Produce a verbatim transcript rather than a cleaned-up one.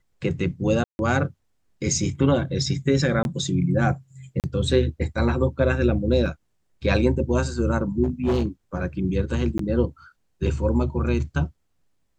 que te pueda robar, existe una, existe esa gran posibilidad. Entonces, están las dos caras de la moneda, que alguien te pueda asesorar muy bien para que inviertas el dinero de forma correcta,